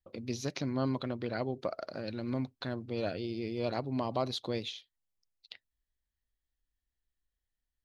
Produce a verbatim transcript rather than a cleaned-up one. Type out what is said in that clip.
بالذات لما هم كانوا بيلعبوا بقى، لما هم كانوا بيلع- يلعبوا مع بعض سكواش.